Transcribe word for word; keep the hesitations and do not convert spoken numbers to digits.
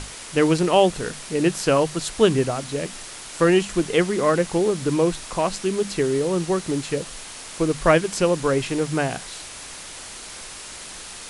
There was an altar, in itself a splendid object, furnished with every article of the most costly material and workmanship for the private celebration of Mass.